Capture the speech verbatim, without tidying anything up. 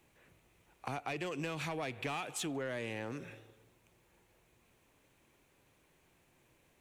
I, I don't know how I got to where I am.